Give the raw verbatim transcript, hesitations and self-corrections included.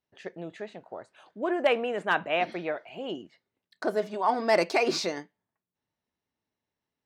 tr- nutrition course. What do they mean it's not bad for your age? Because if you on medication,